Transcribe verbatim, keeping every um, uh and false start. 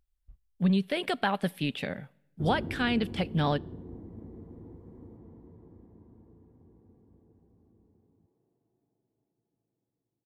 When you think about the future, what kind of technology